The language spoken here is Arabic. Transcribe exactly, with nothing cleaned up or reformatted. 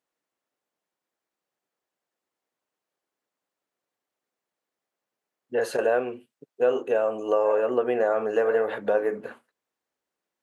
يا سلام! يل يا الله، يالّا بينا يا عم، اللعبة دي أنا باحبها جدًا.